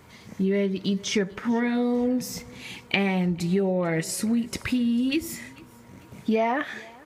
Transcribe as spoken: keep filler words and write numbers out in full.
You ready to eat your prunes and your sweet peas? Yeah?